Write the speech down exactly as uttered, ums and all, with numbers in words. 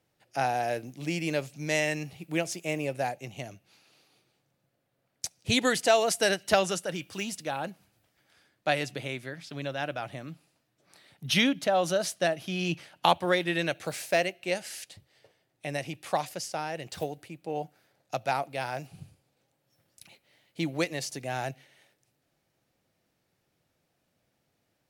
uh, leading of men. We don't see any of that in him. Hebrews tell us that it tells us that he pleased God by his behavior, so we know that about him. Jude tells us that he operated in a prophetic gift and that he prophesied and told people about God. He witnessed to God.